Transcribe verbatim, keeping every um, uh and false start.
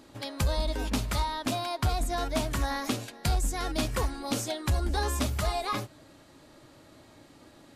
Me envuelve, dame besos de más. Bésame como si el mundo se fuera.